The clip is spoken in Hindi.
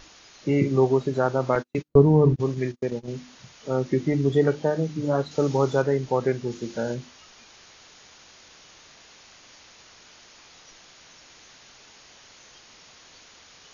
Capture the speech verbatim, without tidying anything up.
कि लोगों से ज़्यादा बातचीत करूँ और घुल-मिल के रहूँ। अ, क्योंकि मुझे लगता है ना कि आजकल बहुत ज़्यादा इम्पोर्टेंट हो चुका है।